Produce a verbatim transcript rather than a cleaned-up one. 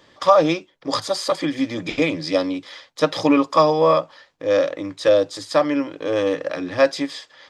مقاهي مختصة في الفيديو جيمز، يعني تدخل القهوة، آه، أنت تستعمل آه، الهاتف